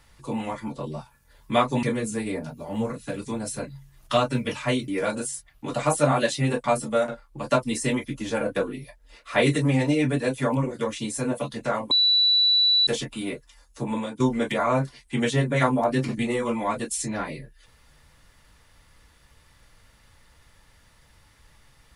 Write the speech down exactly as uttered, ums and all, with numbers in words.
عليكم ورحمة الله. معكم كمال زهيان، العمر ثلاثون سنة، قادم بالحي بيرادس، متحصل على شهادة حاسبة وتقني سامي في التجارة الدولية. حياتي المهنية بدأت في عمر واحد وعشرين سنة في القطاع التشكيات، ثم مندوب مبيعات في مجال بيع معدات البناء والمعدات الصناعية.